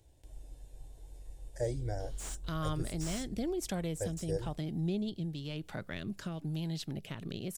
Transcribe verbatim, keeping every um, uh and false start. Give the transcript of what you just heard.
A M A T S. Um, and that, then we started something called the mini M B A program called Management Academy. It's